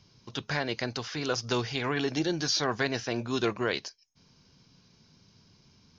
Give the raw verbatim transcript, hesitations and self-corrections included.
to panic and to feel as though he really didn't deserve anything good or great.